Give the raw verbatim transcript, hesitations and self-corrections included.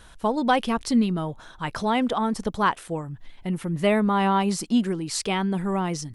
Followed by Captain Nemo, I climbed onto the platform, and from there my eyes eagerly scanned the horizon.